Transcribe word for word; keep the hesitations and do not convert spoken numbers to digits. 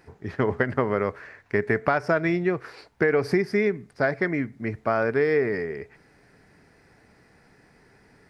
Y yo, bueno, pero ¿qué te pasa, niño? Pero sí, sí, sabes que mi- mis padres